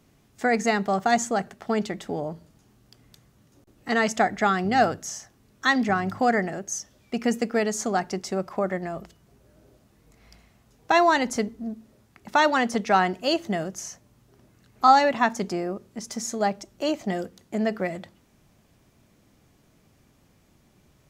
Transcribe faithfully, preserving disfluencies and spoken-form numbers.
For example, if I select the pointer tool and I start drawing notes, I'm drawing quarter notes because the grid is selected to a quarter note. If I wanted to, if I wanted to draw in eighth notes, all I would have to do is to select eighth note in the grid.